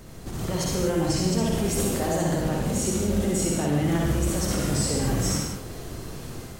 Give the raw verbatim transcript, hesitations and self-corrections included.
Les programacions artístiques en què participin principalment artistes professionals.